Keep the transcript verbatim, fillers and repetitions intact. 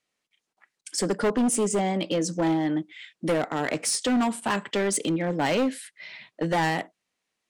So the coping season is when there are external factors in your life that